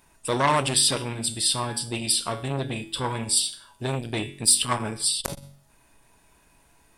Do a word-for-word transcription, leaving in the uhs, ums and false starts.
The largest settlements besides these are Lyndeby, Torrens, Lyndeby and Strathmills.